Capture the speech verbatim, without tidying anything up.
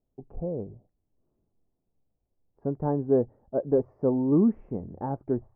okay. Sometimes the uh, the solution after